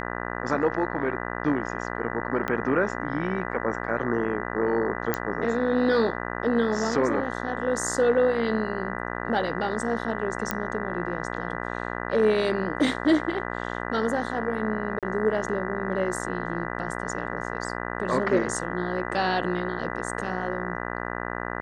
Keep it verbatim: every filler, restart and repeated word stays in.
O sea, no puedo comer dulces, pero puedo comer verduras y capaz carne o otras cosas. Eh, no, no, vamos Solo. a dejarlo solo en... Vale, vamos a dejarlo, es que si no te morirías, claro. Eh, vamos a dejarlo en verduras, legumbres y pastas y arroces. Pero solo Ok. eso, nada de carne, nada de pescado.